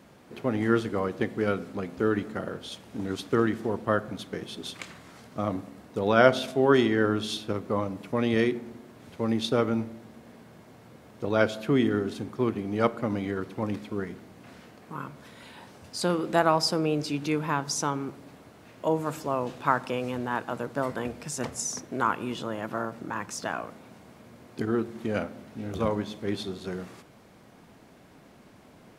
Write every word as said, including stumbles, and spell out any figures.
twenty years ago, I think we had like thirty cars, and there's thirty-four parking spaces. Um, the last four years have gone twenty-eight, twenty-seven, the last two years, including the upcoming year, twenty-three. Wow. So that also means you do have some overflow parking in that other building because it's not usually ever maxed out. There, yeah, there's always spaces there.